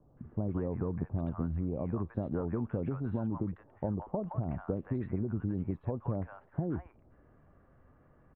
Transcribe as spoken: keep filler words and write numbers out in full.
play the old advertising here. I better start the old intro. This is one we did on the podcast, actually, the Liberty Interest podcast. Hey,